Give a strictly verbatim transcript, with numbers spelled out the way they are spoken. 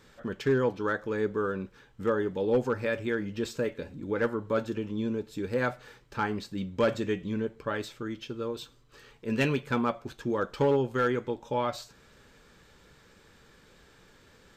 Material, direct labor, and variable overhead here. You just take a, whatever budgeted units you have times the budgeted unit price for each of those. And then we come up to our total variable cost.